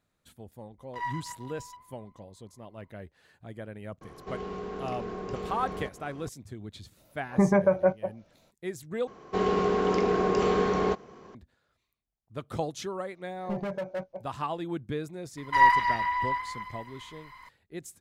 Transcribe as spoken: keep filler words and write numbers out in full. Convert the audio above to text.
full phone call, useless phone call, so it's not like I, I got any updates. But um, the podcast I listen to, which is fascinating and is real. The culture right now, the Hollywood business, even though it's about books and publishing, it's